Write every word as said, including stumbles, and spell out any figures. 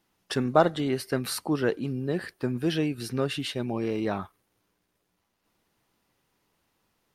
"Czym bardziej jestem w skórze innych, tym wyżej wznosi się moje ja."